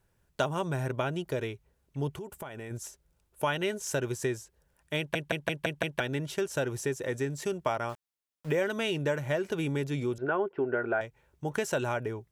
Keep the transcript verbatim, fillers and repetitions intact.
तव्हां महिरबानी करे मुथूट फाइनेंस, फाइनेंस सर्विसेज़ ऐं फाइनेंशियल सर्विसेज़ एजेंसियुनि पारां ॾियण में ईंदड़ हेल्थ वीमे जूं योजनाऊं चूंडण लाइ मूंखे सलाह ॾियो।